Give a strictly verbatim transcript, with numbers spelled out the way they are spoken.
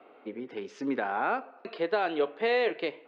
립이 돼 있습니다. 계단 옆에 이렇게